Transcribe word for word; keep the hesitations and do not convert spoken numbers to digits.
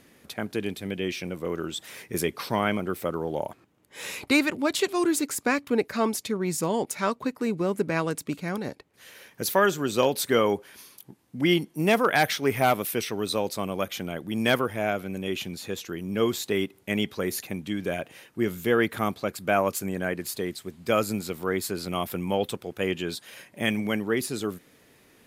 Attempted intimidation of voters is a crime under federal law. David, what should voters expect when it comes to results? How quickly will the ballots be counted? As far as results go, we never actually have official results on election night. We never have in the nation's history. No state, any place can do that. We have very complex ballots in the United States with dozens of races and often multiple pages. And when races are